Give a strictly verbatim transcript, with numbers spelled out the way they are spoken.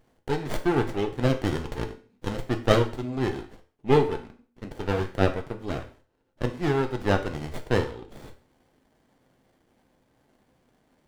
Then the spiritual cannot be imitated, and must be felt and lived, woven into the very fabric of life. And here the Japanese fails.